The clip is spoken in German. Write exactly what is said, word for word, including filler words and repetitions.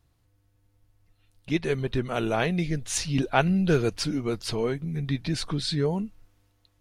Geht er mit dem alleinigen Ziel, andere zu überzeugen, in die Diskussion?